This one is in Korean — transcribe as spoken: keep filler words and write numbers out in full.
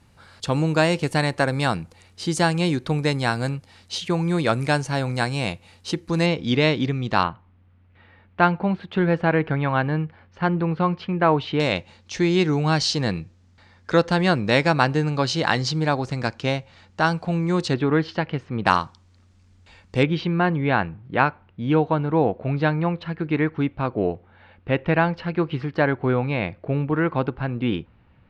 전문가의 계산에 따르면 시장에 유통된 양은 식용유 연간 사용량의 십분의 일에 이릅니다. 땅콩 수출 회사를 경영하는 산둥성 칭다오시의 추이룽하 씨는 그렇다면 내가 만드는 것이 안심이라고 생각해 땅콩류 제조를 시작했습니다. 백이십만 위안, 약 이억 원으로 공장용 착유기를 구입하고 베테랑 착유 기술자를 고용해 공부를 거듭한 뒤